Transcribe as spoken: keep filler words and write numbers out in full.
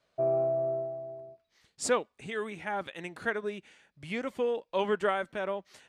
So here we have an incredibly beautiful overdrive pedal.